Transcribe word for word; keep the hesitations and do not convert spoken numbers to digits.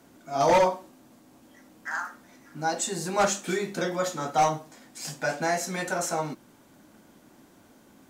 Ало? Да. Значи взимаш той и тръгваш натам. След петнайсет метра съм.